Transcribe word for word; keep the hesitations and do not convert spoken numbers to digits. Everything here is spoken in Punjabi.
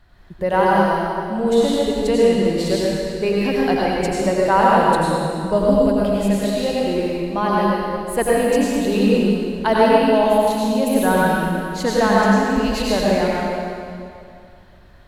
ਦੌਰਾਨ ਮੋਸ਼ਨ ਪਿਕਚਰ ਨਿਰਦੇਸ਼ਕ, ਲੇਖਕ ਅਤੇ ਚਿੱਤਰਕਾਰ ਵਜੋਂ ਬਹੁਪੱਖੀ ਸ਼ਖਸੀਅਤ ਦੇ ਮਾਲਕ ਸਤਿਆਜੀਤ ਰੇ ਨੇ ਅਰੇ ਆਫ ਜੀਨੀਅਸ ਰਾਹੀਂ ਸ਼ਰਧਾਂਜਲੀ ਪੇਸ਼ ਕਰਦਿਆਂ